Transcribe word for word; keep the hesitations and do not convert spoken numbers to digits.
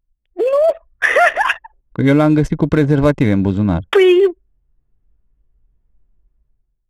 Nu! Eu l-am găsit cu prezervative în buzunar. Păi...